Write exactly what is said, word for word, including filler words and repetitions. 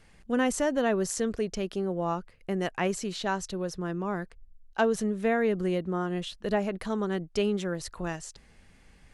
When I said that I was simply taking a walk and that icy Shasta was my mark, I was invariably admonished that I had come on a dangerous quest.